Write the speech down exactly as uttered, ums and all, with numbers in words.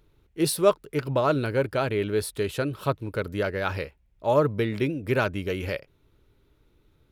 اس وقت اقبال نگر کا railway station ختم کر دیا گیا ہے اور بلڈنگ گرا دی گئی ہے۔